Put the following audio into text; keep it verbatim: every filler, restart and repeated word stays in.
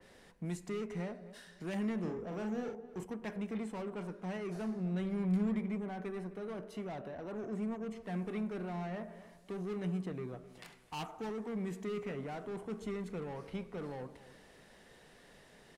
Mistake है, रहने दो। अगर वो उसको टेक्निकली सॉल्व कर सकता है, एकदम न्यू न्यू डिग्री बना के दे सकता है तो अच्छी बात है। अगर वो उसी में कुछ टेम्परिंग कर रहा है तो वो नहीं चलेगा। आपको अगर कोई मिस्टेक है या तो उसको चेंज करवाओ, ठीक करवाओ,